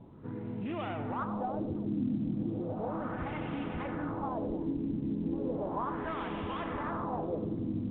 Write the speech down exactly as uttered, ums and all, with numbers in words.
You are locked on to the Tennessee Titans podcast. Locked on podcast.